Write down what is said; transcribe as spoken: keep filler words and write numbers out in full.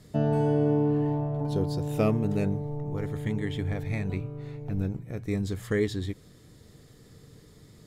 So it's a thumb and then whatever fingers you have handy, and then at the ends of phrases you